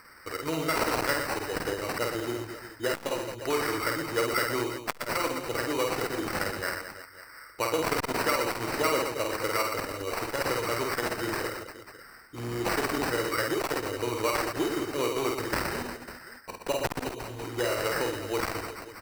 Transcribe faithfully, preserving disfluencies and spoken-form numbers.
Ну, у нас как каждый день, я стал больше выходить, я выходил, сначала выходил вообще три дня. Потом смущалось, смущалось, потому что жарко становилось. Сейчас я выхожу в шесть вечера. И в шесть вечера я выходил, сегодня было двадцать девять, было тридцать. Потом я зашел в восемь.